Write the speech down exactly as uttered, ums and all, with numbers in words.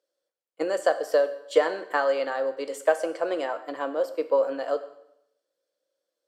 In this episode, Jem, Allie, and I will be discussing coming out and how most people in the L-